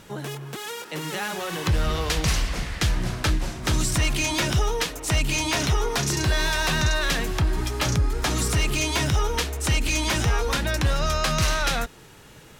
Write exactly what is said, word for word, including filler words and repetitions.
And I wanna know who's taking you home, taking you home tonight. Who's taking you home, taking you home? I wanna know.